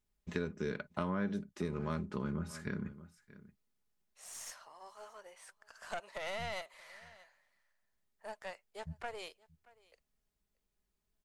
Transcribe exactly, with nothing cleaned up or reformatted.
ってだって甘えるっていうのもあると思いますけどね。そうですかね。なんかやっぱり